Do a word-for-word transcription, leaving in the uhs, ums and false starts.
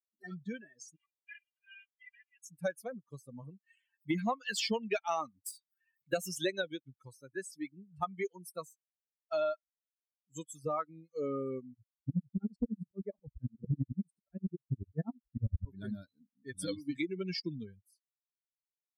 ein Döner essen. Jetzt einen Teil zwei mit Costa machen. Wir haben es schon geahnt, dass es länger wird mit Costa. Deswegen haben wir uns das äh, sozusagen ähm, ja? Wie lange? Jetzt, wir reden über eine Stunde jetzt.